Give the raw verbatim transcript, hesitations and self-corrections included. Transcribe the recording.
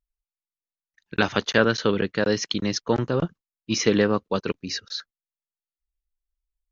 La fachada sobre cada esquina es cóncava y se eleva cuatro pisos.